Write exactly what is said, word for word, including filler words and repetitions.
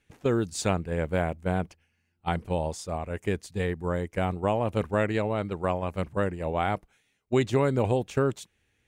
third Sunday of Advent. I'm Paul Sadek. It's Daybreak on Relevant Radio and the Relevant Radio app. We join the whole church